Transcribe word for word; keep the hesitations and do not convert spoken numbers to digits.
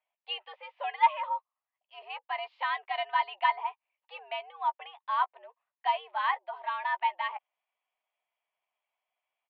ਕੀ ਤੁਸੀਂ ਸੁਣ ਰਹੇ ਹੋ? ਇਹ ਪਰੇਸ਼ਾਨ ਕਰਨ ਵਾਲੀ ਗੱਲ ਹੈ ਕਿ ਮੈਨੂੰ ਆਪਣੇ ਆਪ ਨੂੰ ਕਈ ਵਾਰ ਦੁਹਰਾਉਣਾ ਪੈਂਦਾ ਹੈ।